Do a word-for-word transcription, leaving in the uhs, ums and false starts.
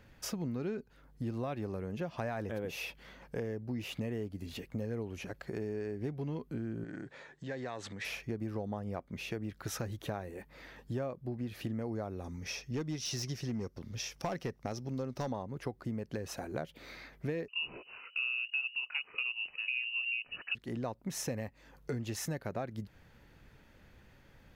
Bunları yıllar yıllar önce hayal etmiş. Evet. E, bu iş nereye gidecek, neler olacak e, ve bunu e, ya yazmış, ya bir roman yapmış, ya bir kısa hikaye, ya bu bir filme uyarlanmış, ya bir çizgi film yapılmış. Fark etmez. Bunların tamamı çok kıymetli eserler ve elli altmış sene öncesine kadar gidiyor.